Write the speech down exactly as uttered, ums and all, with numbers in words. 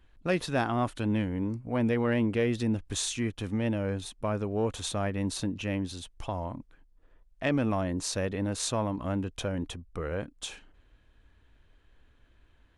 Later that afternoon, when they were engaged in the pursuit of minnows by the waterside in Saint James's Park, Emmeline said in a solemn undertone to Bert,